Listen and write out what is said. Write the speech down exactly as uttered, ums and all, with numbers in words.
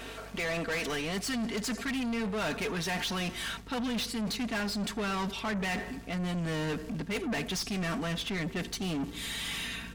daring greatly. And it's a, it's a pretty new book. It was actually published in two thousand twelve, hardback, and then the, the paperback just came out last year in fifteen.